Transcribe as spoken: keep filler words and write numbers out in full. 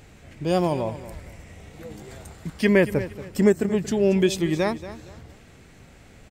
Bemalol. ikki metr. ikki metr bo'lchu o'n besh ligidan